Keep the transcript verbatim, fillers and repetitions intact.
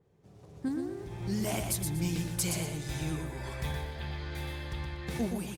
Let me tell you. We